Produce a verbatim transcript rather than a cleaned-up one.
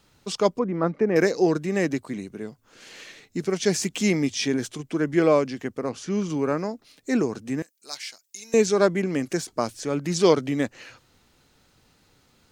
lo scopo di mantenere ordine ed equilibrio. I processi chimici e le strutture biologiche però si usurano e l'ordine lascia inesorabilmente spazio al disordine.